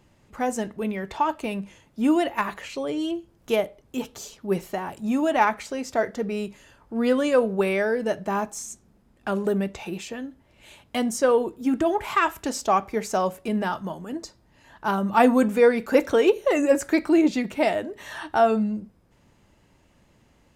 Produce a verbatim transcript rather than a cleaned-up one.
present when you're talking, you would actually get ick with that. You would actually start to be really aware that that's a limitation. And so you don't have to stop yourself in that moment. Um, I would very quickly, as quickly as you can. Um,